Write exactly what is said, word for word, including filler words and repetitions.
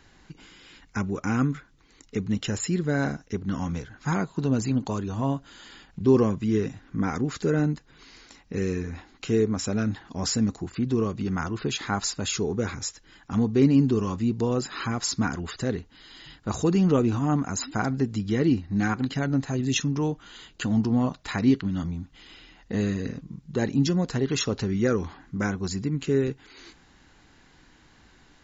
ابو عمرو، ابن کثیر و ابن عامر. و هر کدوم از این قاری ها دو راوی معروف دارند که مثلا عاصم کوفی دو راوی معروفش حفص و شعبه هست، اما بین این دو راوی باز حفص معروف تره و خود این راوی ها هم از فرد دیگری نقل کردن تجویدشون رو که اون رو ما طریق مینامیم. در اینجا ما طریق شاطبیه رو برگزیدیم که